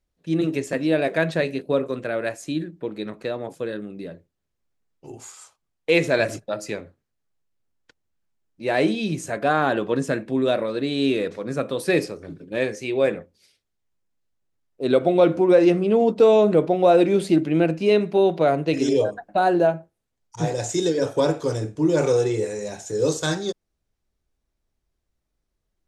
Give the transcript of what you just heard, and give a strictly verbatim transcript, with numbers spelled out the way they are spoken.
tienen que salir a la cancha, hay que jugar contra Brasil porque nos quedamos fuera del Mundial. Uf. Esa es la situación. Y ahí sacalo, pones al Pulga Rodríguez, pones a todos esos, ¿entendés? Sí, bueno. Eh, lo pongo al Pulga diez minutos, lo pongo a Driussi el primer tiempo, para antes que le den la espalda. A Brasil le voy a jugar con el Pulga Rodríguez de hace dos años.